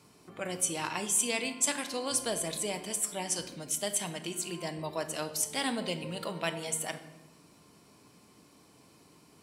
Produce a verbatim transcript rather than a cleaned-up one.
კორპორაცია აისიარი საქართველოს ბაზარზე ათას ცხრაას ოთხმოცდათვრამეტი წლიდან მოღვაწეობს და რამოდენიმე კომპანიას წარ